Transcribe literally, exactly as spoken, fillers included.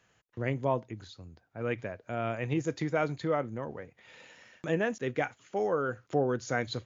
Ragnvald Igsund. I like that. Uh, and he's a two thousand two out of Norway. And then they've got four forward signed. So